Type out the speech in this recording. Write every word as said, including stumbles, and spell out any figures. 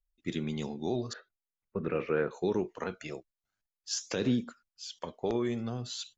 переменил голос, подражая хору, пропел: «Старик, спокойно, спокойно».